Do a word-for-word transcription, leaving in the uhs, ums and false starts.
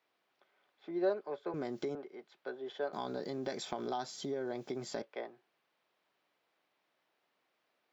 Sweden also maintained its position on the index from last year, ranking second.